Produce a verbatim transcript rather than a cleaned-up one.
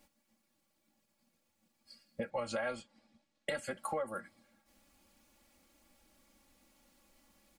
It was as if it quivered.